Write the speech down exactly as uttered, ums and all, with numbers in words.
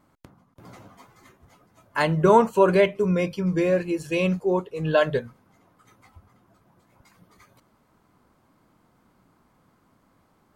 And don't forget to make him wear his raincoat in London.